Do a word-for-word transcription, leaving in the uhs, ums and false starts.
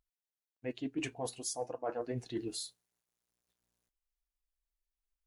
Uma equipe de construção trabalhando em trilhos.